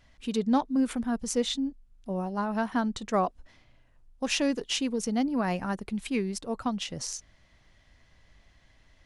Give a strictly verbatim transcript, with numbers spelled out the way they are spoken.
She did not move from her position, or allow her hand to drop, or show that she was in any way either confused or conscious.